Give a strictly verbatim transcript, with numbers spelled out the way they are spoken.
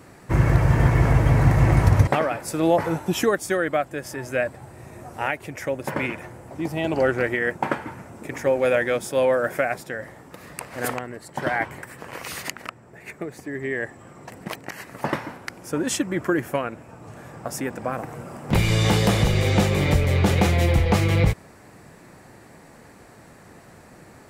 All right, so the, the short story about this is that I control the speed. These handlebars right here control whether I go slower or faster. And I'm on this track that goes through here. So this should be pretty fun. I'll see you at the bottom.